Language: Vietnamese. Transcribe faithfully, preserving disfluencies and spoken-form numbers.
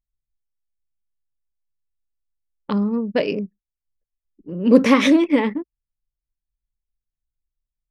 Ờ, vậy một tháng ấy hả?